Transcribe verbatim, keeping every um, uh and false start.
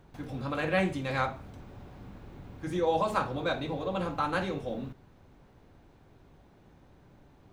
คือผมทำอะไรไม่ได้จริงๆนะครับคือซีอีโอเขาสั่งผมมาแบบนี้ผมก็ต้องมาทำตามหน้าที่ของผม